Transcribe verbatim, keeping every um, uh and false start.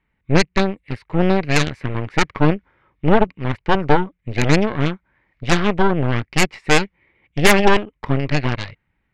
ᱢᱤᱫᱴᱟᱝ ᱥᱠᱩᱱᱟᱨ ᱨᱮᱭᱟᱜ ᱥᱟᱢᱟᱝ ᱥᱮᱫ ᱠᱷᱚᱱ ᱢᱩᱲ ᱢᱟᱥᱛᱚᱞ ᱫᱚ ᱡᱮᱞᱮᱧᱚᱜᱼᱟ, ᱡᱟᱦᱟᱸ ᱫᱚ ᱱᱚᱣᱟ ᱠᱮᱪ ᱥᱮ ᱤᱭᱟᱦᱭᱚᱞ ᱠᱷᱚᱱ ᱵᱷᱮᱜᱟᱨᱟᱭ᱾